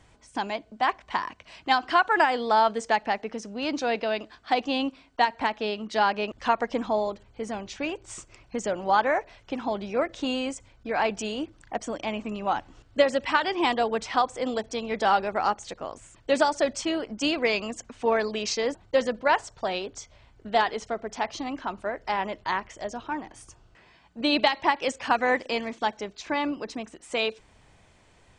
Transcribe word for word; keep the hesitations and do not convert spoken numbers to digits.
Summit backpack. Now, Copper and I love this backpack because we enjoy going hiking, backpacking, jogging. Copper can hold his own treats, his own water, can hold your keys, your I D, absolutely anything you want. There's a padded handle which helps in lifting your dog over obstacles. There's also two D-rings for leashes. There's a breastplate that is for protection and comfort, and it acts as a harness. The backpack is covered in reflective trim, which makes it safe.